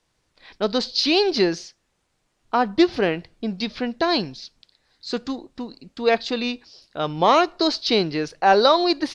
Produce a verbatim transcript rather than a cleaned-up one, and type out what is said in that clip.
Now those changes are different in different times. So to, to, to actually uh, mark those changes along with the